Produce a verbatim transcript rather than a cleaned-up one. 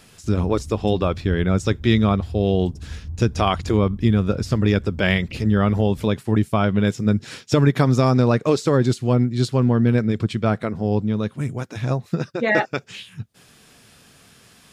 So what's the hold up here? You know, it's like being on hold to talk to a, you know, the, somebody at the bank, and you're on hold for like forty-five minutes, and then somebody comes on, they're like, oh, sorry, just one, just one more minute. And they put you back on hold, and you're like, wait, what the hell? Yeah.